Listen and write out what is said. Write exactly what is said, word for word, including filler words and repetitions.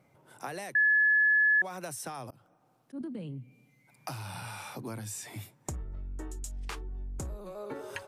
Alex, guarda a sala. Tudo bem. Ah, agora sim.